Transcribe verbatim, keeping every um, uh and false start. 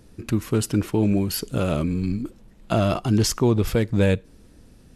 to first and foremost um, uh, underscore the fact that